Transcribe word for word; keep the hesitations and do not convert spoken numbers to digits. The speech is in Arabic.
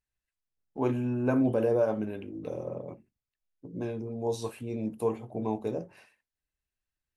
واللامبالاة بقى من ال من الموظفين بتوع الحكومة وكده.